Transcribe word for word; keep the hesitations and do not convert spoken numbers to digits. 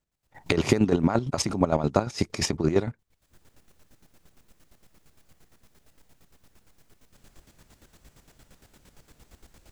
el gen del mal, así como la maldad, si es que se pudiera.